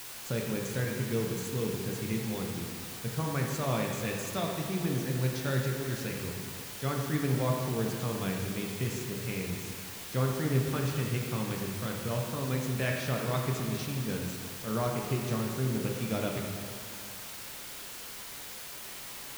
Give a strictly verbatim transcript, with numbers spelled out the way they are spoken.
Psycho had started to go but slow because he didn't want to. The Combine saw and said, "Stop the humans," and went charging under Psycho. John Freeman walked towards Combine and made fists with hands. John Freeman punched and hit Combine in front, but all Combines in back shot rockets and machine guns. A rocket hit John Freeman, but he got up again.